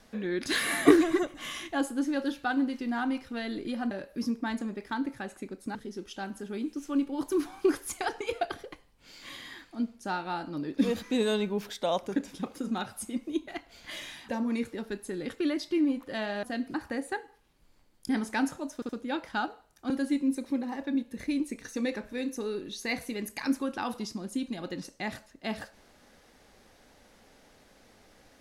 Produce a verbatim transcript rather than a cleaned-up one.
Nicht. Also das wird eine spannende Dynamik, weil ich habe in unserem gemeinsamen Bekanntenkreis gesehen, dass nachher Substanzen schon Intus, die ich brauche, zum Funktionieren. Und Sarah noch nicht. Ich bin noch nicht aufgestartet. Ich glaube, das macht sie nie. Da muss ich dir erzählen. Ich bin letztens mit äh, Sam Nachtessen. Wir haben es ganz kurz von, von dir gehabt. Und dass ich dann so gefunden habe, mit den Kindern, ich bin ja mega gewöhnt, so sechs, wenn es ganz gut läuft, ist es mal sieben, aber dann ist es echt, echt